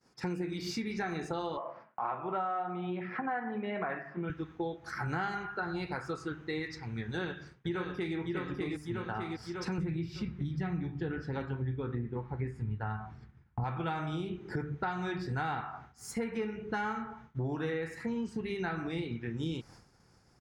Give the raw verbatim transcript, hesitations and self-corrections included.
창세기 십이 장에서 아브라함이 하나님의 말씀을 듣고 가나안 땅에 갔었을 때의 장면을 이렇게 이렇게 이렇게 창세기 십이 장 육 절을 제가 좀 읽어드리도록 하겠습니다. 아브라함이 그 땅을 지나 세겜 땅 모래 상수리 나무에 이르니